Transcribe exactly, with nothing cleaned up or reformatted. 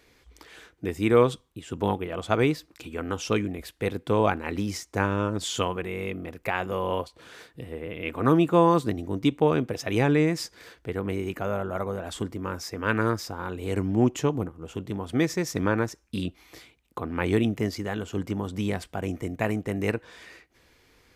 Deciros, y supongo que ya lo sabéis, que yo no soy un experto analista sobre mercados eh, económicos de ningún tipo, empresariales, pero me he dedicado a lo largo de las últimas semanas a leer mucho, bueno, los últimos meses, semanas y con mayor intensidad en los últimos días para intentar entender